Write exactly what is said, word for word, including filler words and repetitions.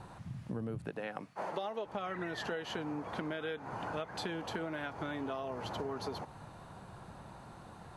remove the dam. Bonneville Power Administration committed up to two and a half million dollars towards this